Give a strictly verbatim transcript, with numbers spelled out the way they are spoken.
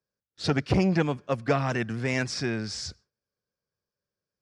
So the kingdom of, of God advances